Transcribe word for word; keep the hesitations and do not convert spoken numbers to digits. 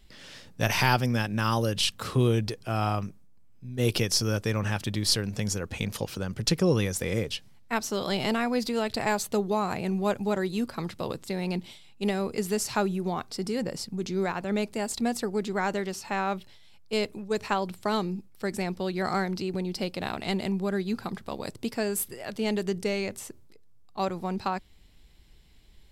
that having that knowledge could um, make it so that they don't have to do certain things that are painful for them, particularly as they age. Absolutely. And I always do like to ask the why and what, what are you comfortable with doing? And, you know, is this how you want to do this? Would you rather make the estimates, or would you rather just have it withheld from, for example, your R M D when you take it out? And, and what are you comfortable with? Because at the end of the day, it's out of one pocket.